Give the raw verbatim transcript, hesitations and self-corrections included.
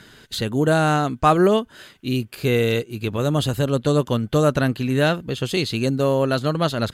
segura, Pablo, y que, y que podemos hacerlo todo con toda tranquilidad, eso sí, siguiendo las normas a las